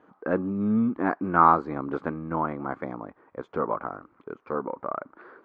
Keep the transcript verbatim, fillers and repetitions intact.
ad nauseum, just annoying my family. It's turbo time. It's turbo time.